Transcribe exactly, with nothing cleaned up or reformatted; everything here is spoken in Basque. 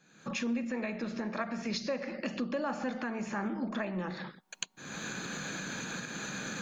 Txunditzen gaituzten trapezistek ez dutela zertan izan ukrainar.